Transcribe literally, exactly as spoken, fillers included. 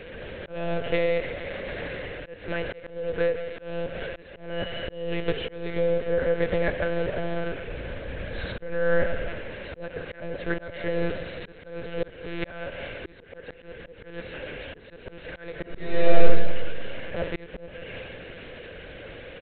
Okay, this might take a little bit, so just kind of slowly but surely go over everything I found on Spinner, selective expense reductions, systems with the uh, use of particular pictures, systems kind of confused.